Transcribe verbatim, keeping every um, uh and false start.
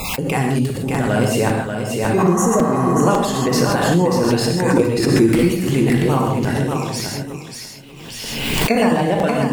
Tällaisia lapsuudessa tai nuoruudessa kristillinen laulu tai virsi. Eräällä